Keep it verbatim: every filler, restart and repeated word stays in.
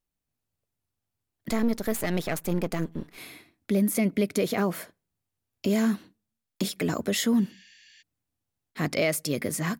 Damit riss er mich aus den Gedanken. Blinzelnd blickte ich auf. Ja, ich glaube schon. Hat er es dir gesagt?